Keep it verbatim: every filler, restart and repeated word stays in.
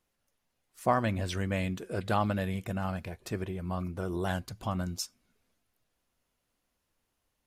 Farming has remained a dominant economic activity among the Lantapanons.